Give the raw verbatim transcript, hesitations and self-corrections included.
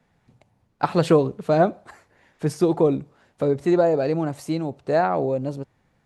احلى شغل، فاهم؟ في السوق كله. فبيبتدي بقى يبقى ليه منافسين وبتاع، والناس